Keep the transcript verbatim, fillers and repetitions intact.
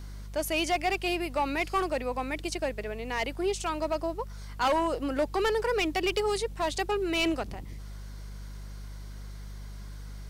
तो सही जगह कहीं भी गवर्नमेंट कौन कर गवर्नमेंट किसी करें नारी को ही स्ट्रंग होगा हम आउ लोक मान मेंटालिटी हूँ फास्ट ऑफ ऑल मेन कथा